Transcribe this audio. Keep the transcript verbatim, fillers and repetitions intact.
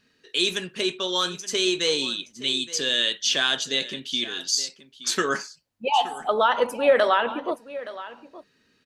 Even people on Even T V on need T V to charge their computers. Charge their computers. To yes, a lot. It's weird. A lot of people. It's weird. A lot of people.